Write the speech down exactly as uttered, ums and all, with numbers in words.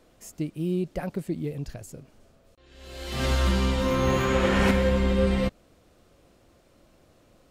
punkt de. Danke für Ihr Interesse.